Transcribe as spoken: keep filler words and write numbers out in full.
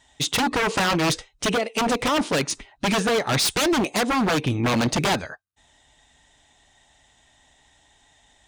two co-founders to get into conflicts because they are spending every waking moment together.